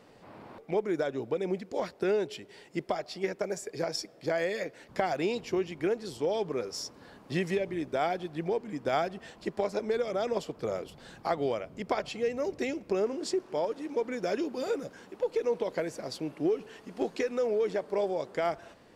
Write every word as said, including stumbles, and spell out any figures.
Mobilidade urbana é muito importante e Patinga já, tá nessa, já, já é carente hoje de grandes obras de viabilidade, de mobilidade, que possa melhorar nosso trânsito. Agora, Ipatinga aí não tem um plano municipal de mobilidade urbana. E por que não tocar nesse assunto hoje? E por que não hoje a provocar